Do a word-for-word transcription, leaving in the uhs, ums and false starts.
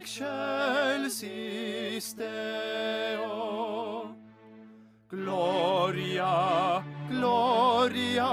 excelsis Deo. Gloria, gloria.